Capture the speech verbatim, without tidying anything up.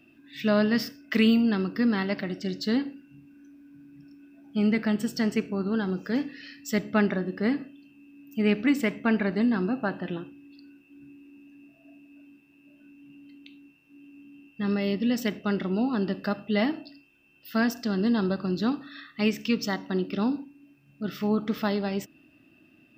ஃப்ளவர்லெஸ் cream நமக்கு மேலே கிடச்சிருச்சு. இந்த கன்சிஸ்டன்சி போதும் நமக்கு செட் பண்ணுறதுக்கு. இதை எப்படி செட் பண்ணுறதுன்னு நம்ம பார்த்துடலாம். நம்ம எதில் செட் பண்ணுறோமோ அந்த கப்பில் ஃபர்ஸ்ட் வந்து நம்ம கொஞ்சம் ஐஸ் க்யூப்ஸ் ஆட் பண்ணிக்கிறோம். ஒரு ஃபோர் டு ஃபைவ் ஐஸ்